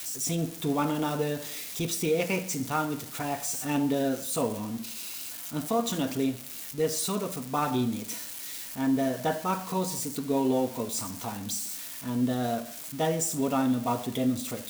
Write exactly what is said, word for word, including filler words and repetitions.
sync to one another, keeps the effects in time with the tracks, and uh, so on. Unfortunately, there's sort of a bug in it, and uh, that bug causes it to go local sometimes, and uh, that is what I'm about to demonstrate